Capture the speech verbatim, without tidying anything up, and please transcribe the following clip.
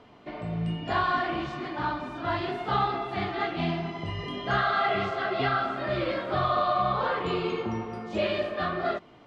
Даришь ты нам свое солнце навек, даришь нам ясные зори, чистом